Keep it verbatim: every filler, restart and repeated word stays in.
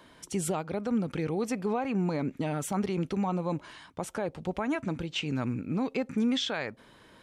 За городом, на природе. Говорим мы с Андреем Тумановым по скайпу по понятным причинам, но это не мешает